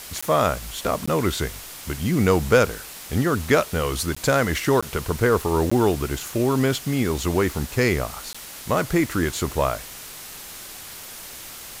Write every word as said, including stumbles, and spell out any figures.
It's fine, stop noticing, but you know better. And your gut knows that time is short to prepare for a world that is four missed meals away from chaos. My Patriot Supply.